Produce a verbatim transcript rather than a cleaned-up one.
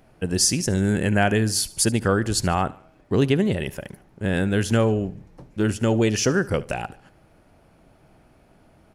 this season, and that is Sidney Curry just not really giving you anything. And there's no there's no way to sugarcoat that.